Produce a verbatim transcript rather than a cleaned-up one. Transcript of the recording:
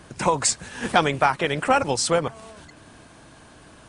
Dog's coming back, an incredible swimmer.